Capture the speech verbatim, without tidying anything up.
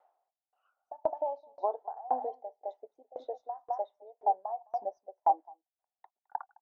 Suffocation wurde vor allem durch das der spezifische Schlagzeugspiel von Mike Smith bekannt.